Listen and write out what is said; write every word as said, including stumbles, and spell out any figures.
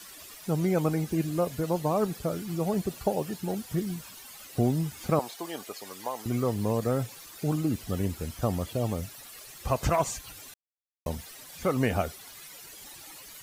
Jag menar inte illa, det var varmt här. Jag har inte tagit någonting. Hon framstod inte som en manlig lönnmördare och liknade inte en kammartjänare. Patrask! Följ med här.